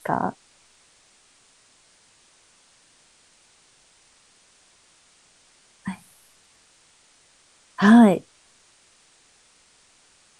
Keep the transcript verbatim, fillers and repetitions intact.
か？はい。はい。